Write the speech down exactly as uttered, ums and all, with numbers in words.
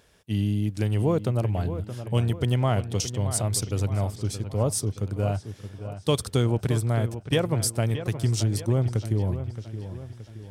И для него это нормально. это нормально. Он не понимает он то, не что понимает, он сам себя загнал в ту ситуацию, когда, когда тот, кто его признает тот, кто его первым, станет первым, таким же изгоем, как и он.